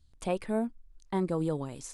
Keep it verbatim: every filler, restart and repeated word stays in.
Take her and go your ways.